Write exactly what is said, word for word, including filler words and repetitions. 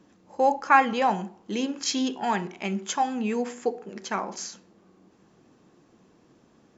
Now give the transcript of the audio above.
Ho Kah Leong Lim Chee Onn and Chong You Fook Charles